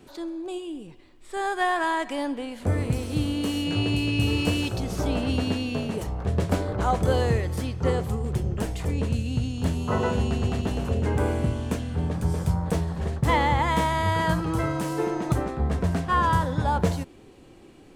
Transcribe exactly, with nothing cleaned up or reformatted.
To me, so that I can be free to see how birds eat their food in the trees.